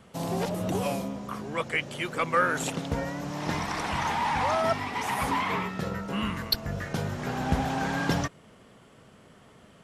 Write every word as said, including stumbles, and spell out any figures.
Oh, crooked cucumbers. Mm.